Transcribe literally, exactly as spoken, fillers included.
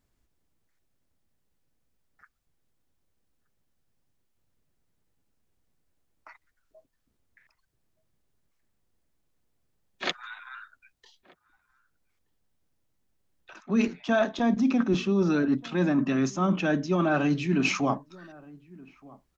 Oui, tu as, tu as dit quelque chose de très intéressant. Tu as dit on a réduit le choix.